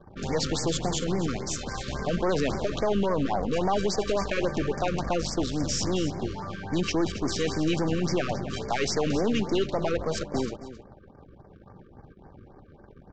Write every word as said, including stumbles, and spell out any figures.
e as pessoas consomem mais. Então, por exemplo, qual que é o normal? O normal é você ter uma carga tributária na casa dos seus vinte e cinco por cento, vinte e oito por cento em nível mundial. Tá? Esse é o mundo inteiro que trabalha com essa curva.